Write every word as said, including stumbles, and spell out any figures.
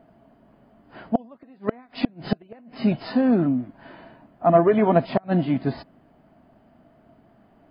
Well, look at his reaction to the empty tomb. And I really want to challenge you to